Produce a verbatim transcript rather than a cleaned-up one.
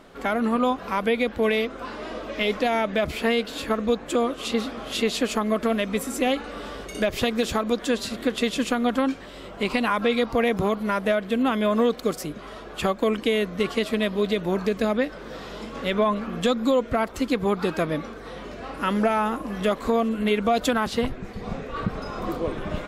কারণ হলো আবেগে পড়ে এইটা ব্যবসায়িক সর্বোচ্চ শীর্ষ সংগঠন বিসিসিআই ব্যবসায়িকদের সর্বোচ্চ শীর্ষ সংগঠন, এখানে আবেগে পড়ে ভোট না দেওয়ার জন্য আমি অনুরোধ করছি সকলকে দেখে শুনে বুঝে ভোট দিতে হবে এবং যোগ্য প্রার্থীকে ভোট দিতে হবে। আমরা যখন নির্বাচন আসে